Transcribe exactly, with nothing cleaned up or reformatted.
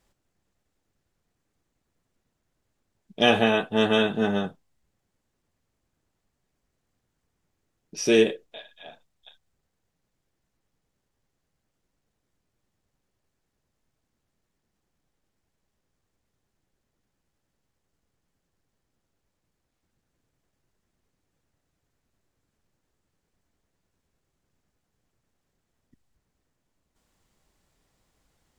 Ah, ah, ah, ah, ah. Sì.